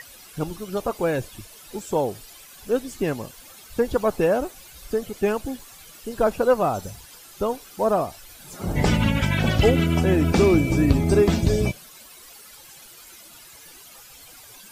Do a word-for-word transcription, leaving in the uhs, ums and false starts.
É a música do Jota Quest. O Sol. Mesmo esquema. Sente a batera, sente o tempo, encaixa a levada. Então, bora lá. Um, dois e três e...